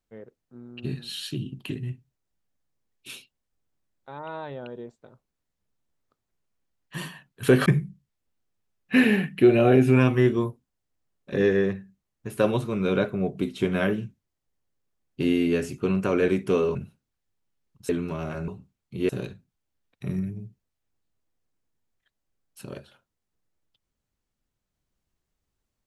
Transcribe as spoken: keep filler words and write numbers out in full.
A ver. Que mm, sí, que... Ay, a ver esta. Que una vez un amigo, eh, estamos con era como Pictionary y así con un tablero y todo. El mano y esa, eh, a ver.